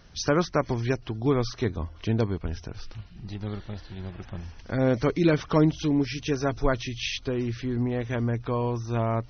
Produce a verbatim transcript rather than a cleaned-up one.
Starosta powiatu górowskiego. Dzień dobry, panie starosto. Dzień dobry państwu, dzień dobry panu. E, to ile w końcu musicie zapłacić tej firmie Chemeko za